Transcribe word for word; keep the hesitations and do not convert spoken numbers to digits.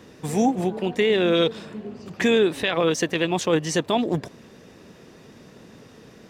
Vous, vous comptez euh, que faire euh, cet événement sur le dix septembre ou